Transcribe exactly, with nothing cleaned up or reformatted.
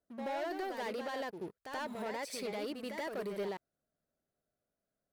ବଳଦ ଗାଡ଼ିବାଲାକୁ ତା ଭଡ଼ା ଛିଡ଼ାଇ ବିଦା କରିଦେଲା।